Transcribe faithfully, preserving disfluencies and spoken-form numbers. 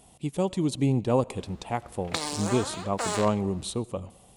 He felt he was being delicate and tactful in this about the drawing room sofa.